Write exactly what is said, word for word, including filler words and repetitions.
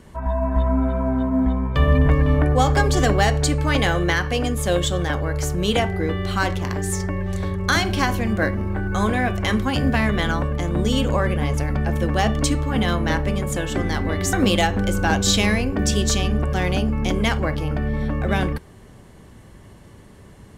Welcome to the Web two point oh Mapping and Social Networks Meetup Group podcast. I'm Catherine Burton, owner of Endpoint Environmental and lead organizer of the Web two point oh Mapping and Social Networks. Our meetup is about sharing, teaching, learning, and networking around